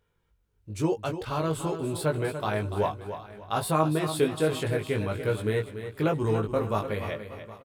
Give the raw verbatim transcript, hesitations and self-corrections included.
جو اٹھارہ سو انسٹھ میں قائم ہوا آسام میں سلچر شہر کے مرکز میں کلب روڈ پر واقع ہے۔